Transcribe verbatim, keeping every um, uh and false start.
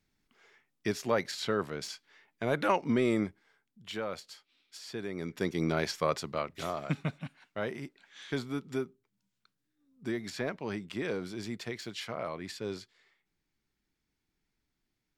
It's like service. And I don't mean just sitting and thinking nice thoughts about God, right? Because the, the the example he gives is he takes a child. He says,